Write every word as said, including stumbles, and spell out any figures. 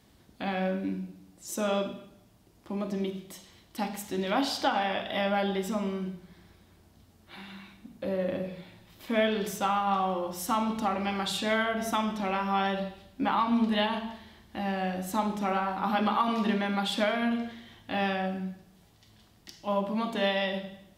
Um, så på en måte mitt tekstunivers da, er, er veldig sånn uh, følelser og samtaler med meg selv, samtaler jeg har med andre, uh, samtaler jeg har med andre med meg selv, uh, og på en måte